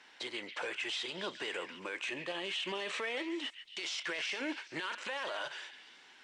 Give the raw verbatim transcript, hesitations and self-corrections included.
Interested in purchasing a bit of merchandise, my friend? Discretion, not valor.